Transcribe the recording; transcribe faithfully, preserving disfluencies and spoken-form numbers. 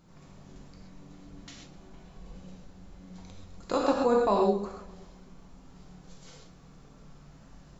кто такой паук